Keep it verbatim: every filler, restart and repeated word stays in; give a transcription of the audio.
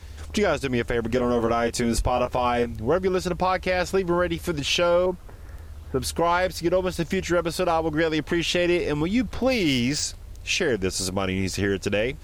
Would you guys do me a favor? Get on over to iTunes, Spotify, wherever you listen to podcasts. Leave them ready for the show. Subscribe to get over to a future episode. I will greatly appreciate it. And will you please share this as somebody who needs to hear it today?